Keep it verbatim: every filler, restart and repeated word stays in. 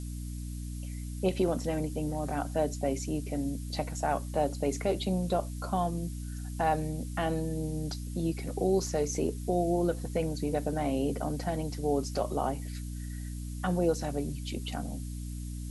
If you want to know anything more about Third Space, you can check us out, third space coaching dot com. Um, and you can also see all of the things we've ever made on turning towards dot life. And we also have a YouTube channel.